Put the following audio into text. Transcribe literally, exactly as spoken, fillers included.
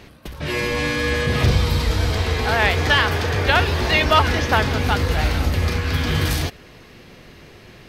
Alright, Sam, don't zoom off this time for fuck's sake.